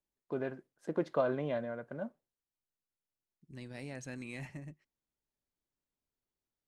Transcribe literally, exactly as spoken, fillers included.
उधर से कुछ कॉल नहीं आने वाला था ना? नहीं भाई, ऐसा नहीं है।